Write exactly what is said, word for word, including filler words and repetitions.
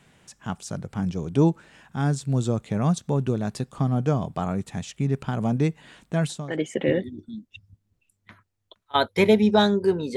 هفتصد و پنجاه و دو از مذاکرات با دولت کانادا برای تشکیل پرونده در سال テレビ番組